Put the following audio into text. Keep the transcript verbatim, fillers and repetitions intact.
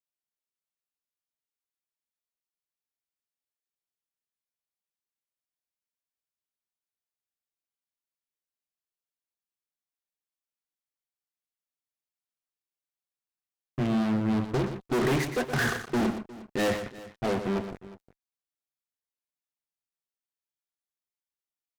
Turista. Eh,